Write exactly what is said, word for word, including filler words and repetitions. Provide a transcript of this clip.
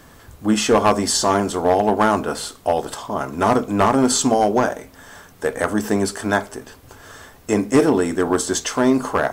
we show how these signs are all around us all the time, not, not in a small way, that everything is connected. In Italy, there was this train crash